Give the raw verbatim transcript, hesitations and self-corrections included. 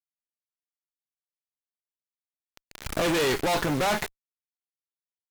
Okay, welcome back.